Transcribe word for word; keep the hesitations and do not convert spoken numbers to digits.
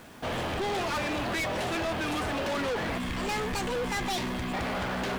Kung ang imong vape sulod mo sa imong ulo. Anong tagong topic?